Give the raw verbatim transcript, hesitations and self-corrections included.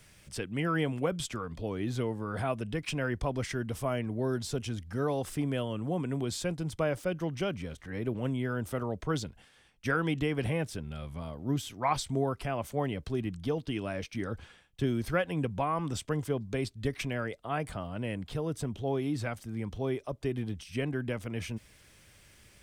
It's at Merriam-Webster employees over how the dictionary publisher defined words such as girl, female, and woman was sentenced by a federal judge yesterday to one year in federal prison. Jeremy David Hansen of uh, Rossmoor, California, pleaded guilty last year to threatening to bomb the Springfield-based dictionary Icon and kill its employees after the employee updated its gender definition.